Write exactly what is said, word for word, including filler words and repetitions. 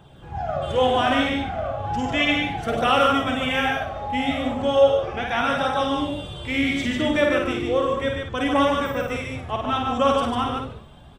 जो हमारी झूठी सरकार अभी बनी है कि उनको मैं कहना चाहता हूँ कि चीज़ों के प्रति और उनके परिवारों के प्रति अपना पूरा सम्मान